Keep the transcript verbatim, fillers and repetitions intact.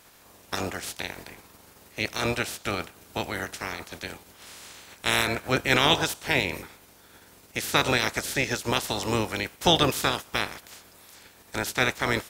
understanding. He understood what we were trying to do. And in all his pain, he suddenly, I could see his muscles move, and he pulled himself back. And instead of coming